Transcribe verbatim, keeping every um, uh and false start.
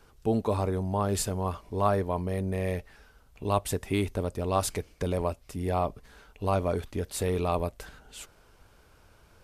Punkaharjun maisema, laiva menee, lapset hiihtävät ja laskettelevat ja laivayhtiöt seilaavat